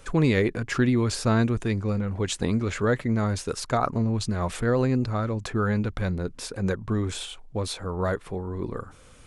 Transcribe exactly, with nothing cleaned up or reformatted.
twenty-eight, a treaty was signed with England in which the English recognized that Scotland was now fairly entitled to her independence and that Bruce was her rightful ruler.